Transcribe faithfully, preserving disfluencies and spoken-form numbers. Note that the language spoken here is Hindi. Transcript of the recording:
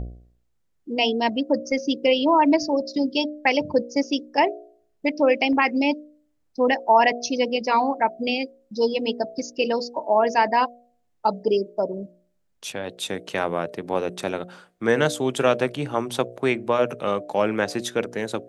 नहीं, मैं अभी खुद से सीख रही हूँ और मैं सोच रही हूँ कि पहले खुद से सीख कर फिर थोड़े टाइम बाद में थोड़े और अच्छी जगह जाऊं और अपने जो ये मेकअप की स्किल है उसको और ज्यादा अपग्रेड करूं। अच्छा अच्छा, क्या बात है, बहुत अच्छा लगा। मैं ना सोच रहा था कि हम सबको एक बार कॉल मैसेज करते हैं, सब